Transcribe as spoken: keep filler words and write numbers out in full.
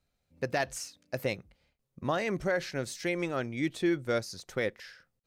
But that's a thing. My impression of streaming on YouTube versus Twitch.